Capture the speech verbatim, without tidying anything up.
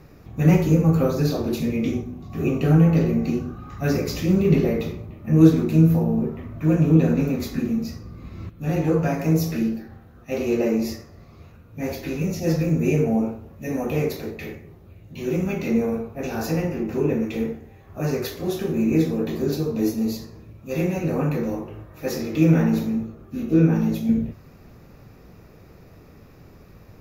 When I came across this opportunity to intern at L and T, I was extremely delighted and was looking forward to a new learning experience. When I look back and speak, I realize my experience has been way more than what I expected. During my tenure at Larsen and Toubro Limited, I was exposed to various verticals of business wherein I learned about facility management, people management,